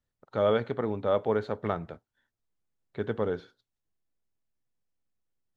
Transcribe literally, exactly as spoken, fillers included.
cada vez que preguntaba por esa planta. ¿Qué te parece?